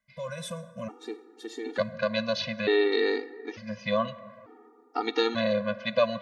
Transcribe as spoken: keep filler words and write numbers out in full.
Por eso, bueno, sí, sí, sí. Cambiando así de, de situación, a mí también me, me flipa mucho.